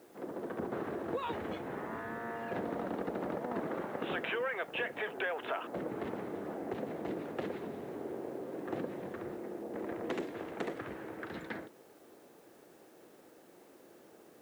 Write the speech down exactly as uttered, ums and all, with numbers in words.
Securing objective Delta.